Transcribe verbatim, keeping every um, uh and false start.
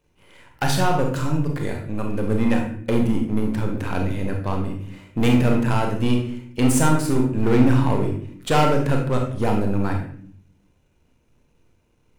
ꯑꯁꯥꯕ ꯈꯥꯡꯕ ꯀꯌꯥ ꯉꯝꯗꯕꯅꯤꯅ ꯑꯩꯗꯤ ꯅꯤꯡꯊꯝꯊꯥꯅ ꯍꯦꯟꯅ ꯄꯥꯝꯃꯤ ꯅꯤꯡꯊꯝꯊꯥꯗꯗꯤ ꯏꯟꯁꯥꯡꯁꯨ ꯂꯣꯏꯅ ꯍꯥꯎꯏ ꯆꯥꯕ ꯊꯛꯄ ꯌꯥꯝꯅ ꯅꯨꯡꯉꯥꯏ